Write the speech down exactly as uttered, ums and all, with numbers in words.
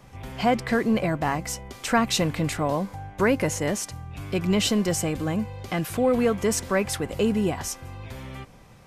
head curtain airbags, traction control, brake assist, ignition disabling, and four-wheel disc brakes with A B S.